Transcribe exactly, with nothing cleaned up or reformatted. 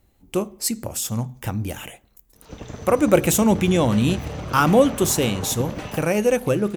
si possono cambiare. Proprio perché sono opinioni, ha molto senso credere quello che